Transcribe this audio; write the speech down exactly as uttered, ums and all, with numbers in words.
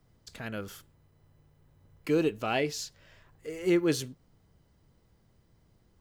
kind of good advice. It was